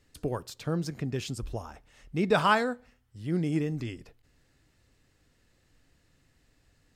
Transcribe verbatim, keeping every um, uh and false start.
Sports. Terms and conditions apply. Need to hire? You need Indeed.